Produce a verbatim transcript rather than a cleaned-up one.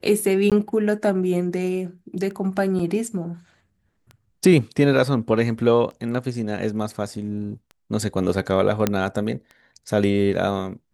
ese vínculo también de, de compañerismo. Sí, tiene razón. Por ejemplo, en la oficina es más fácil, no sé, cuando se acaba la jornada también, salir a